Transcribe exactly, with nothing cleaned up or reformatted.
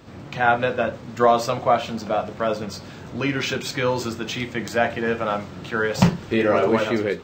cabinet that draws some questions about the president's leadership skills as the chief executive, and I'm curious. Peter, I wish you had